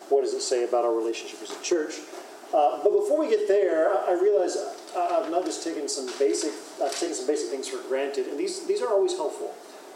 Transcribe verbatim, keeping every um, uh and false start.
what does it say about our relationship as a church? Uh, but before we get there, I realize I've not just taken some basic, I've taken some basic things for granted, and these these are always helpful.